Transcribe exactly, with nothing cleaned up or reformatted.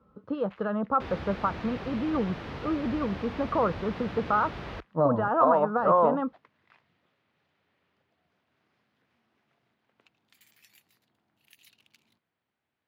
tetran i pappersförpackning idiot, och idiotiskt när korken sitter fast. Ja, och där har man ju ja, verkligen ja. en...